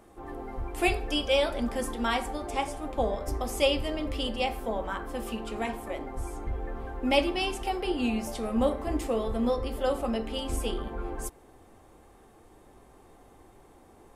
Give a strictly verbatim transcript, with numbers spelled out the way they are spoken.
Print detailed and customizable test reports or save them in P D F format for future reference. Medibase can be used to remote control the multiflow from a P C,